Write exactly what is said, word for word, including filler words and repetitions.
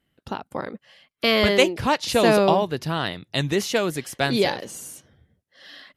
platform. And but they cut shows so, all the time, and this show is expensive. Yes.